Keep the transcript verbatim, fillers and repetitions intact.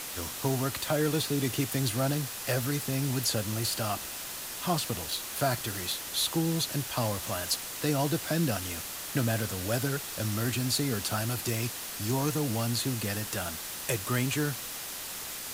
who work tirelessly to keep things running, everything would suddenly stop. Hospitals, factories, schools, and power plants, they all depend on you. No matter the weather, emergency, or time of day, you're the ones who get it done. At Grainger,